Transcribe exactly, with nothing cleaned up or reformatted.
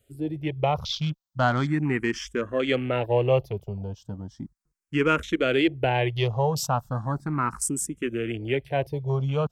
بذارید یه بخشی برای نوشته ها یا مقالاتتون داشته باشید، یه بخشی برای برگه ها و صفحات مخصوصی که دارین یا کاتگوریات